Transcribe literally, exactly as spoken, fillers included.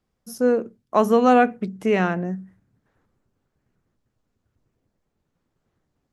azalarak bitti yani.